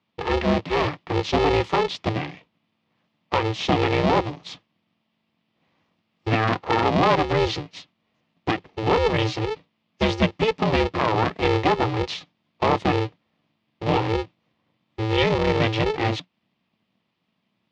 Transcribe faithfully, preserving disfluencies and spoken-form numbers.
We got hacked on so many fronts today. On so many levels. There are a lot of reasons. But one reason is that people in power in governments often, one, view religion as